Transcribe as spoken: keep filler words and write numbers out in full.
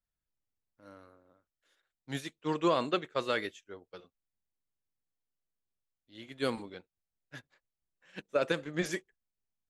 Ha. Müzik durduğu anda bir kaza geçiriyor bu kadın. İyi gidiyorum bugün. Zaten bir müzik